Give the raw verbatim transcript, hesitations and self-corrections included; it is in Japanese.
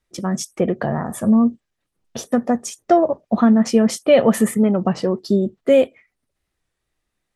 一番知ってるから、その人たちとお話をして、おすすめの場所を聞いて、